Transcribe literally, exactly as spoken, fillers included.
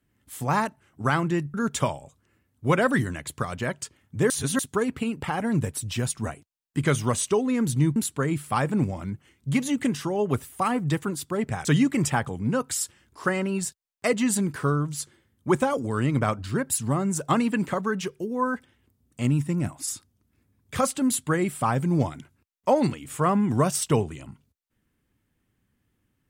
Flat, rounded, or tall. Whatever your next project, there's a spray paint pattern that's just right. Because Rust-Oleum's new Spray five in one gives you control with five different spray patterns, so you can tackle nooks, crannies, edges, and curves without worrying about drips, runs, uneven coverage, or anything else. Custom Spray five in one. Only from Rust-Oleum.